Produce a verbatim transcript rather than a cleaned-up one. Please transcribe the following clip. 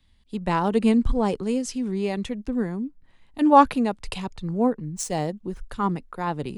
He bowed again politely as he re-entered the room, and walking up to Captain Wharton, said, with comic gravity,